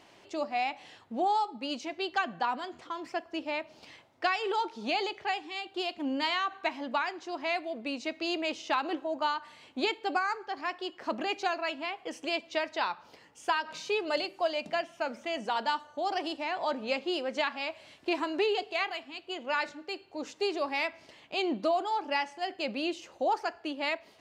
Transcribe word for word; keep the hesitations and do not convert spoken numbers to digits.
जो है वो बीजेपी का दामन थाम सकती है। कई लोग ये लिख रहे हैं कि एक नया पहलवान जो है वो बीजेपी में शामिल होगा। ये तमाम तरह की खबरें चल रही हैं, इसलिए चर्चा साक्षी मलिक को लेकर सबसे ज्यादा हो रही है और यही वजह है कि हम भी ये कह रहे हैं कि राजनीतिक कुश्ती जो है इन दोनों रेसलर के बीच हो सकती है।